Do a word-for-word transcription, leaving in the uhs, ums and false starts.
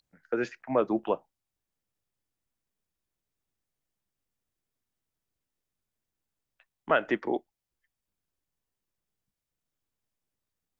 Fazes tipo uma dupla. Mano, tipo,